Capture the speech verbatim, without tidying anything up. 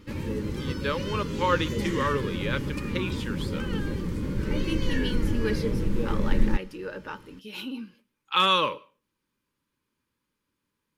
You don't want to party too early. You have to pace yourself. I think he means he wishes he felt like I do about the game. Oh.